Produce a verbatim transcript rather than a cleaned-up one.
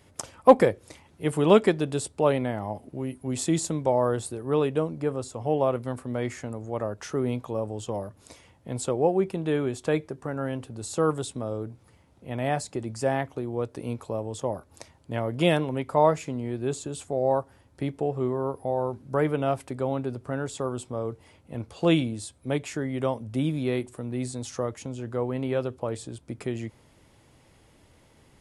Okay, if we look at the display now, we, we see some bars that really don't give us a whole lot of information of what our true ink levels are. And so what we can do is take the printer into the service mode and ask it exactly what the ink levels are. Now again, let me caution you, this is for people who are, are brave enough to go into the printer service mode, and please make sure you don't deviate from these instructions or go any other places, because you